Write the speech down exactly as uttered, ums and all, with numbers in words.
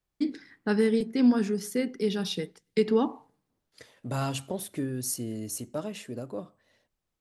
La vérité, moi, je cède et j'achète. Et toi? Bah, je pense que c'est c'est pareil, je suis d'accord.